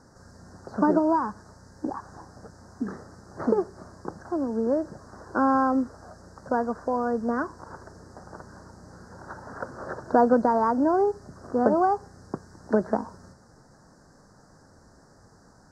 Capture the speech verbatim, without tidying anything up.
Should I go last? Yes. It's kind of weird. Um, do I go forward now? Do I go diagonally? The other way? Which way?